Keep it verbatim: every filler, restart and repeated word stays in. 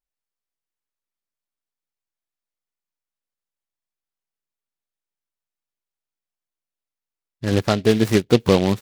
En Elefante del Desierto podemos